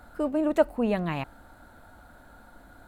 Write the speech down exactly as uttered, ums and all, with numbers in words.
คือไม่รู้จะคุยยังไง